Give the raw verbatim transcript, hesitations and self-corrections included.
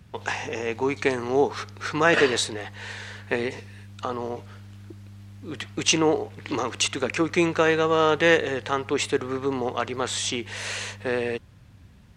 えー、ご意見を踏まえてですね、えー、あのう, うちの、まあ、うちというか教育委員会側で担当している部分もありますし、えー